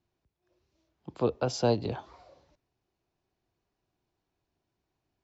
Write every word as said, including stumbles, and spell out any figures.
в осаде